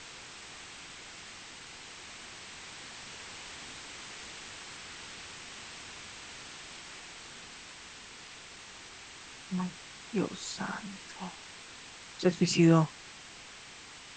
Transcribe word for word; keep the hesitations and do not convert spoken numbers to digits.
Ay, Dios santo. Se suicidó.